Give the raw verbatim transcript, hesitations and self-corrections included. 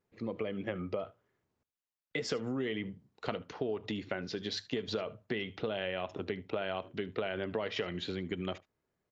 I'm not blaming him, but it's a really kind of poor defense that just gives up big play after big play after big play, and then Bryce Young just isn't good enough